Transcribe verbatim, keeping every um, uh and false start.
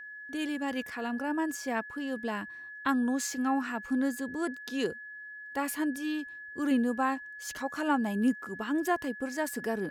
Delivery खालामग्रा मानसिया फैयोब्ला आं न' सिङाव हाबहोनो जोबोद गियो। दासान्दि ओरैनोबा सिखाव खालामनायनि गोबां जाथायफोर जासोगारो।